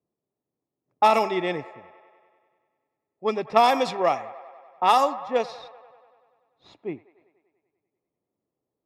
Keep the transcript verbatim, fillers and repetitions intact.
I don't need anything. When the time is right, I'll just speak.